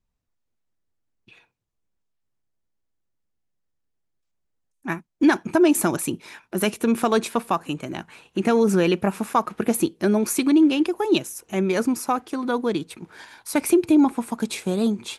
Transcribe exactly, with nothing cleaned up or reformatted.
Ah, não, também são assim. Mas é que tu me falou de fofoca, entendeu? Então eu uso ele pra fofoca, porque assim, eu não sigo ninguém que eu conheço. É mesmo só aquilo do algoritmo. Só que sempre tem uma fofoca diferente.